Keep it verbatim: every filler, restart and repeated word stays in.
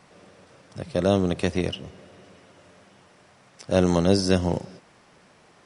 هذا كلام ابن كثير. المنزه